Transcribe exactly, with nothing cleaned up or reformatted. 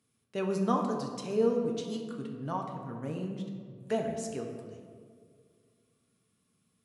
There was not a detail which he could not have arranged very skilfully.